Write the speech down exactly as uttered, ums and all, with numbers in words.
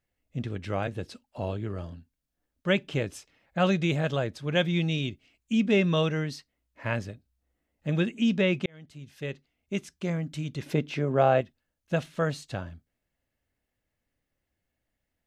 into a drive that's all your own. Brake kits, L E D headlights, whatever you need, eBay Motors has it. And with eBay Guaranteed Fit, it's guaranteed to fit your ride the first time.